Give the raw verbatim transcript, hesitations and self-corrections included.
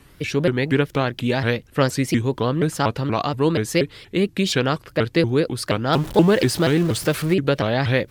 शुबे में गिरफ्तार किया है। फ्रांसीसी हुक्म ने साउथ में से एक की शनाख्त करते हुए उसका नाम उमर इस्माइल मुस्तफवी बताया है।